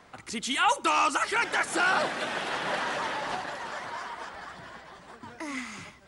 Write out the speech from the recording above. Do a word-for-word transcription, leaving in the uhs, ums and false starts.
A křičí auto, zachraňte se!